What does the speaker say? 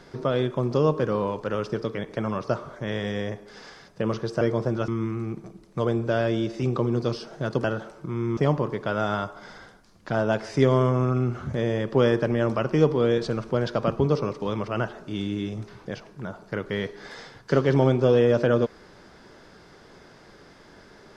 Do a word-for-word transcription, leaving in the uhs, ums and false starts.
Para ir con todo, pero, pero es cierto que, que no nos da. Eh, tenemos que estar de concentración noventa y cinco minutos a tocar porque cada, cada acción eh, puede determinar un partido, puede, se nos pueden escapar puntos o los podemos ganar. Y eso, nada, creo que, creo que es momento de hacer auto.